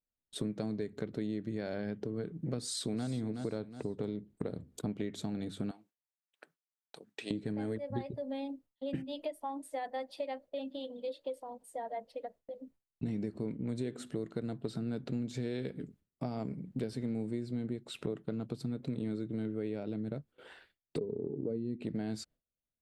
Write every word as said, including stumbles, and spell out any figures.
सुनता हूँ देखकर तो ये भी आया है, तो फिर बस सुना नहीं हूँ पूरा, टोटल पूरा कंप्लीट सॉन्ग नहीं सुना हूँ। तो ठीक है, मैं वैसे भाई वही। तुम्हें हिंदी के सॉन्ग्स ज्यादा अच्छे लगते हैं कि इंग्लिश के सॉन्ग्स ज्यादा अच्छे लगते हैं? नहीं देखो, मुझे एक्सप्लोर करना पसंद है, तो मुझे आ, जैसे कि मूवीज़ में भी एक्सप्लोर करना पसंद है, तो म्यूज़िक में भी वही हाल है मेरा। तो वही है कि मैं